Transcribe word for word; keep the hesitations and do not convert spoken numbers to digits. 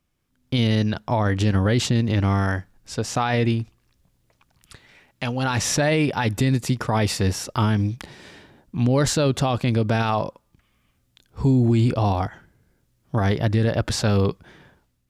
in our generation, in our society. And when I say identity crisis, I'm more so talking about who we are, right? I did an episode